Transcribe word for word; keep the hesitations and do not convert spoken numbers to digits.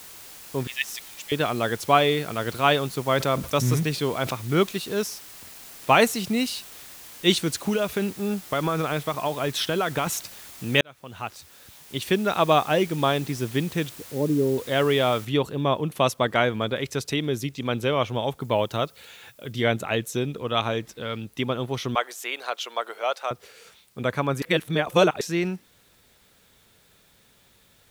irgendwie sechzig Sekunden später Anlage zwei, Anlage drei und so weiter. Dass mhm. das nicht so einfach möglich ist, weiß ich nicht. Ich würde es cooler finden, weil man dann einfach auch als schneller Gast mehr davon hat. Ich finde aber allgemein diese Vintage Audio Area, wie auch immer, unfassbar geil, wenn man da echt Systeme sieht, die man selber schon mal aufgebaut hat, die ganz alt sind oder halt, ähm, die man irgendwo schon mal gesehen hat, schon mal gehört hat. Und da kann man sich mehr live sehen.